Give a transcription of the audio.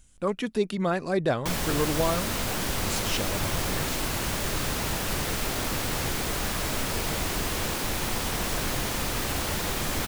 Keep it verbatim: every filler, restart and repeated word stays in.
Don't you think he might lie down for a little while? Missus Schallibaum asked.